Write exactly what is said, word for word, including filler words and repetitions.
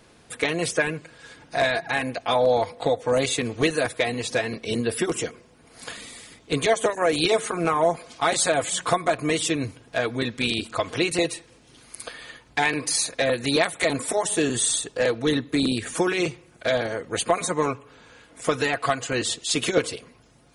Afghanistan uh, and our cooperation with Afghanistan in the future. In just over a year from now, I S A F's combat mission uh, will be completed, and uh, the Afghan forces uh, will be fully uh, responsible for their country's security.